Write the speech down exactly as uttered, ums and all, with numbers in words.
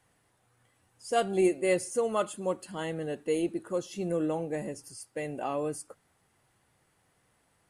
Suddenly, there's so much more time in a day because she no longer has to spend hours